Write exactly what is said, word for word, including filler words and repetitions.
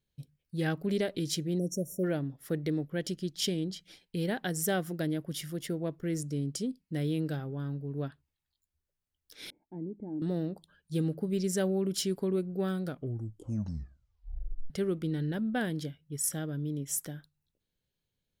Yakulira ekibiina kya Forum for Democratic Change era azze avuganya ku kifo ky'obwa pulezidenti naye ng'awangulwa. Anita Among ye mukubiriza w'olukiiko lw'eggwanga olukulu. Ate Robinah Nabbanja ye Ssaabaminisita.